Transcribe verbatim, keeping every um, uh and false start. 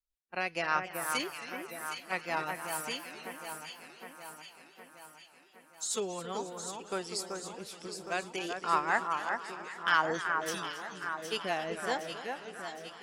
Ragazzi, ragazzi, sono, because it's plural, they are alti, because